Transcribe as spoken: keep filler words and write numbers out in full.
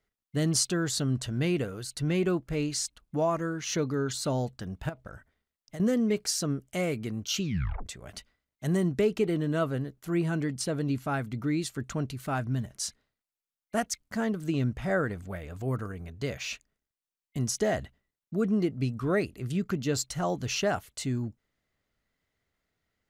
Then stir some tomatoes, tomato paste, water, sugar, salt, and pepper. And then mix some egg and cheese into it. And then bake it in an oven at three hundred seventy-five degrees for twenty-five minutes. That's kind of the imperative way of ordering a dish. Instead, wouldn't it be great if you could just tell the chef to